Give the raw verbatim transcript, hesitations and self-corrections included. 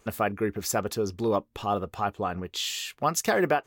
unified group of saboteurs blew up part of the pipeline, which once carried about